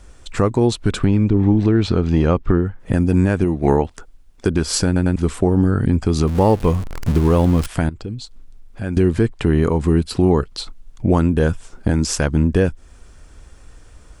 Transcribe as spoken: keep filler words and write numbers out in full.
Struggles between the rulers of the upper and the netherworld, the descendant of the former into Xibalba, the realm of phantoms, and their victory over its lords, one death and seven death.